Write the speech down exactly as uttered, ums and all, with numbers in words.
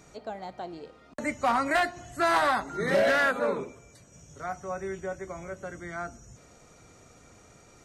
करण्यात आली आहे। काँग्रेसचा राष्ट्रवादी विद्यार्थी काँग्रेस तर्फे आज